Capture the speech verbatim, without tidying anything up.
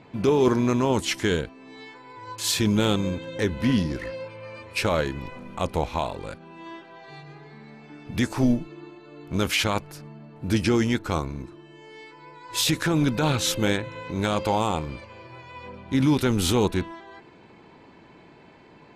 Dorn noçke, sinan e bir, qajm ato hale. Diku në fshat dëgjoj një këngë, si këngë dasme nga ato anë, i lutem Zotit,